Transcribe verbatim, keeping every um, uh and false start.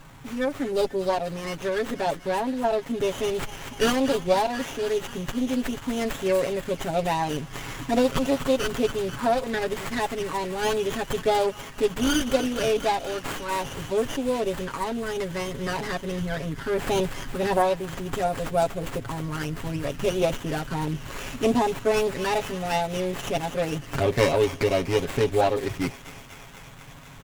Hear from local water managers about groundwater conditions and the water shortage contingency plans here in the Coachella Valley. Now, those interested in taking part, remember this is happening online. You just have to go to d w a dot org slash virtual. It is an online event, not happening here in person. We're going to have all of these details as well posted online for you at K E S Q dot com. In Palm Springs, Madison Wild News, Channel three. Okay, always a good idea to save water if you